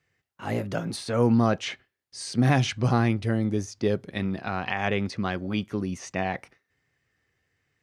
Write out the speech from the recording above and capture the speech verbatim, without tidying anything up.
I have done so much smash buying during this dip and uh, adding to my weekly stack.